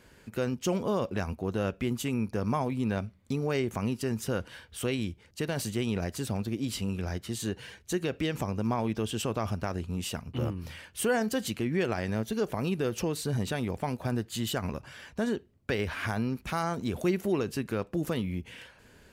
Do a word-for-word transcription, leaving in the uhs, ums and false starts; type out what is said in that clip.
跟中俄两国的边境的贸易呢，因为防疫政策，所以这段时间以来，自从这个疫情以来，其实这个边防的贸易都是受到很大的影响的。嗯、虽然这几个月来呢，这个防疫的措施很像有放宽的迹象了，但是北韩它也恢复了这个部分与